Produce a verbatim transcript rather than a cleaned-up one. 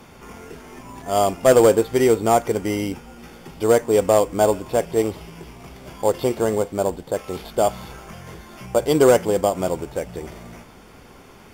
Um, by the way, this video is not going to be directly about metal detecting or tinkering with metal detecting stuff, but indirectly about metal detecting.